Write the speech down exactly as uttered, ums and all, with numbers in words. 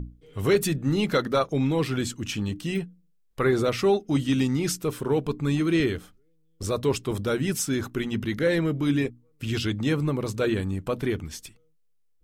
В эти дни, когда умножились ученики, произошел у эллинистов ропот на евреев за то, что вдовицы их пренебрегаемы были в ежедневном раздаянии потребностей.